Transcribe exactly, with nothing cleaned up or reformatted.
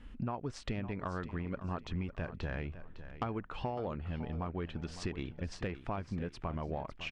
Notwithstanding our agreement not to meet that day, I would call on him in my way to the city and stay five minutes by my watch.